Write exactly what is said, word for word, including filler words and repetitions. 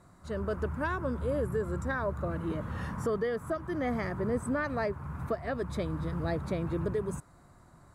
But the problem is there's a tower card here. So there's something that happened. It's not like forever changing, life changing, but there was